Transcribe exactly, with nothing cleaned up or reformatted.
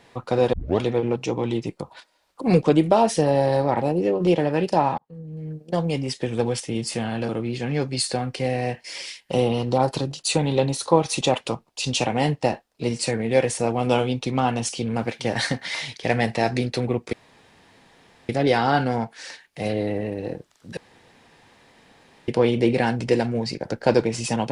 può accadere a livello geopolitico. Comunque, di base, guarda, ti devo dire la verità, mh, non mi è dispiaciuta questa edizione dell'Eurovision. Io ho visto anche eh, le altre edizioni gli anni scorsi. Certo, sinceramente, l'edizione migliore è stata quando hanno vinto i Maneskin, ma perché chiaramente ha vinto un gruppo italiano. E poi dei grandi della musica. Peccato che si siano